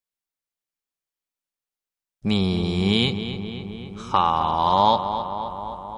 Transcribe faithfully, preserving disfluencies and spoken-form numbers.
你好。